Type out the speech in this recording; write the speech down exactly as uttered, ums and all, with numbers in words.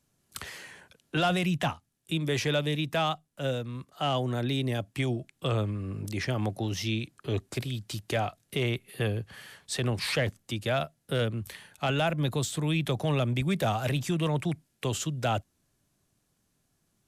La verità, invece, la verità ehm, ha una linea più, ehm, diciamo così, eh, critica e eh, se non scettica. Ehm, allarme costruito con l'ambiguità, richiudono tutto su dati